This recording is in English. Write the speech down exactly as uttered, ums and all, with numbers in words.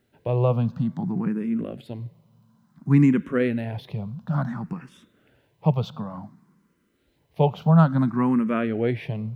by loving people the way that He loves them. We need to pray and ask Him, God, help us. Help us grow. Folks, we're not going to grow in evaluation